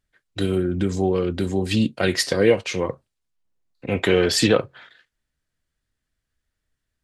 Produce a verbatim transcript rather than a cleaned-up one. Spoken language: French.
de, de vos, euh, de vos vies à l'extérieur, tu vois. Donc, euh, si,